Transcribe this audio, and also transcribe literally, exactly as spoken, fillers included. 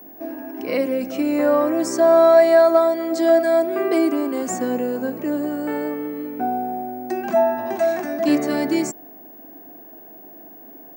Gerekiyorsa yalancının birine sarılırım. Git hadi.